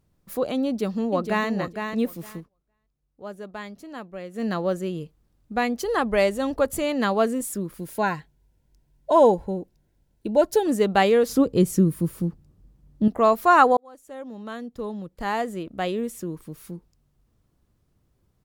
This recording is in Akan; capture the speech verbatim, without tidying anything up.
fo enye gye ho wɔ Ghana nye fufu wɔdze bankye na brɛdze na wɔdze yɛ bankye na brɛdze nkote na wɔdze siw fufu a oho ibotum dze bayer so esiw fufu nkrɔfo a wɔwɔ ser mu manto mu taa dze bayer siw fufu